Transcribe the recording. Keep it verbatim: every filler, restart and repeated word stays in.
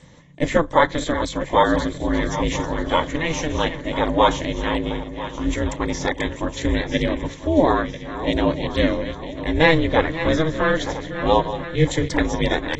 If your practice service requires an orientation or indoctrination, like they gotta watch a ninety, one hundred twenty second or two minute video before they know what you do, and then you gotta quiz them first, well, YouTube tends to be that next